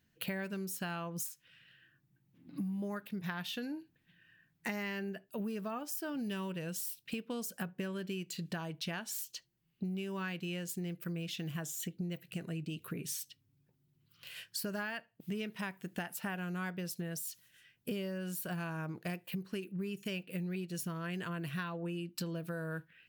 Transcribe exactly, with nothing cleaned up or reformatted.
care of themselves, more compassion. And we've also noticed people's ability to digest new ideas and information has significantly decreased. So that the impact that that's had on our business is um, a complete rethink and redesign on how we deliver